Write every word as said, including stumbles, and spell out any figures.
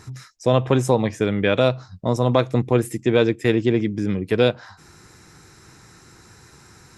Sonra polis olmak istedim bir ara. Ondan sonra baktım polislik de birazcık tehlikeli gibi bizim ülkede.